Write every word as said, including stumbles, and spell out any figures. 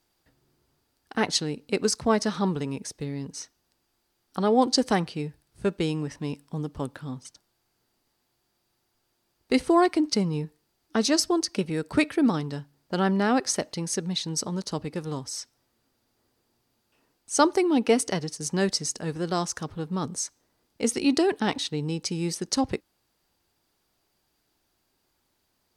Actually, it was quite a humbling experience, and I want to thank you for being with me on the podcast. Before I continue, I just want to give you a quick reminder that I'm now accepting submissions on the topic of loss. Something my guest editors noticed over the last couple of months is that you don't actually need to use the topic